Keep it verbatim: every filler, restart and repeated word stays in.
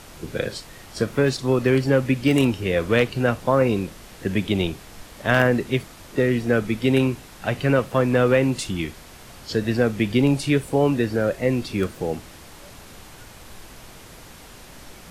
the verse. So first of all, there is no beginning here. Where can I find the beginning? And if there is no beginning, I cannot find no end to you. So there's no beginning to your form, there's no end to your form.